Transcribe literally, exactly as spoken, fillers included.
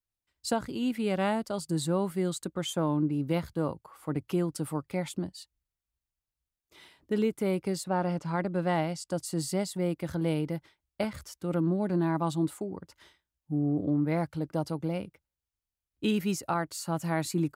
zag Evie eruit als de zoveelste persoon die wegdook voor de kilte voor Kerstmis. De littekens waren het harde bewijs dat ze zes weken geleden echt door een moordenaar was ontvoerd, hoe onwerkelijk dat ook leek. Evie's arts had haar